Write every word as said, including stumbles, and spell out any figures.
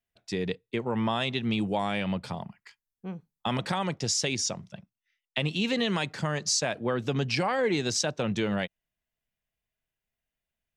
it reminded me why I'm a comic. Mm. I'm a comic to say something. And even in my current set, where the majority of the set that I'm doing right